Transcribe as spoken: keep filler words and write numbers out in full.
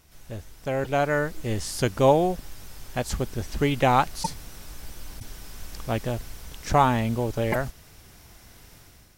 The third letter is Segol. That's with the three dots, like a triangle there.